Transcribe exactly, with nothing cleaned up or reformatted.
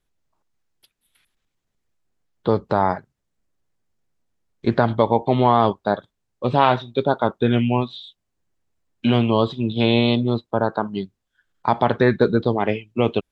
total. Y tampoco cómo adaptar. O sea, siento que acá tenemos los nuevos ingenios para también, aparte de, de tomar ejemplo,